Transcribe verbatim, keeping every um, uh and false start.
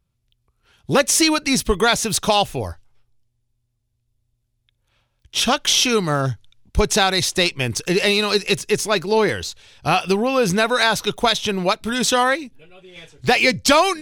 Let's see what these progressives call for. Chuck Schumer puts out a statement, and, and you know, it, it's it's like lawyers. Uh, the rule is never ask a question. What, producer Ari? Don't know the answer. That you don't